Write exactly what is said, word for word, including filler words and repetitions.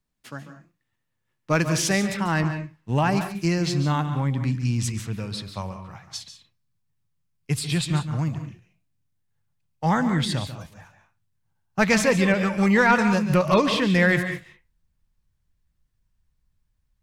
But at the same time, life is not going to be easy for those who follow Christ. It's just not going to be. Arm yourself with that. Like I said, you know, when you're out in the, the ocean there, if